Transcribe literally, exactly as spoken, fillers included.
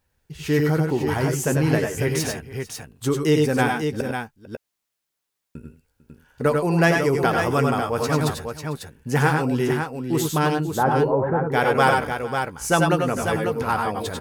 शेखरको भाइ सन्नीलाई भेट्छन्, जो एकजना एकजना र उनलाई एउटा भवनमा पछ्याउँछन् जहाँ उनले उस्मान लागु औषध कारोबार कारोबारमा संलग्न भएको थाहा पाउँछन्।